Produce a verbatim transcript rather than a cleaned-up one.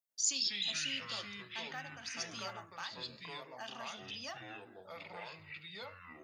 Si, sí, així i tot, sí, encara persistia l'empat, es resoldria? Es resoldria?